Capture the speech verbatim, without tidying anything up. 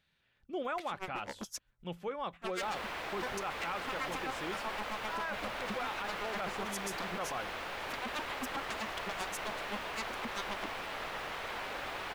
Não é um acaso. Não foi uma coisa, ah, foi por acaso que aconteceu isso. Ah, porque foi a, a empolgação do início do trabalho.